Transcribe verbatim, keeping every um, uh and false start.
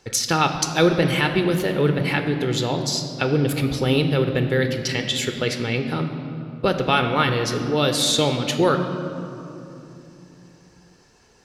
It stopped. I would have been happy with it. I would have been happy with the results. I wouldn't have complained. I would have been very content just replacing my income. But the bottom line is it was so much work.